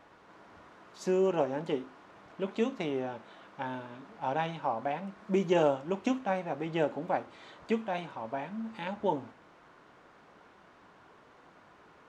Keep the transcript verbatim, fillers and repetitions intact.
Xưa rồi anh chị, lúc trước thì à, ở đây họ bán, bây giờ, lúc trước đây và bây giờ cũng vậy. Trước đây họ bán áo quần